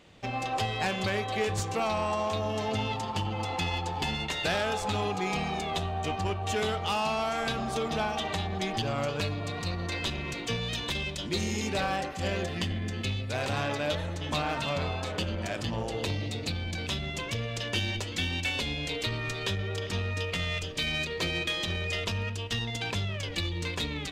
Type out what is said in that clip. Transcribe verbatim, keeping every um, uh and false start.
And make it strong. There's no need to put your arms around me, darling. Need I tell you that I left my heart at home?